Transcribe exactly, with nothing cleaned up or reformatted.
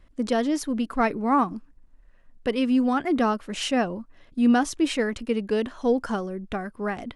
the judges will be quite wrong. But if you want a dog for show, you must be sure to get a good whole-colored dark red.